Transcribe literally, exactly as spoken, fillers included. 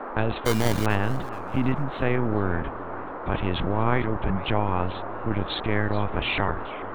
As for Ned Land, he didn't say a word, but his wide-open jaws would have scared off a shark.